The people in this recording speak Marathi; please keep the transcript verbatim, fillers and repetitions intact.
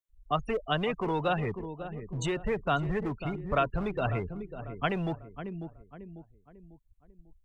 असे अनेक रोग आहेत जेथे सांधेदुखी प्राथमिक आहे आणि मुख्य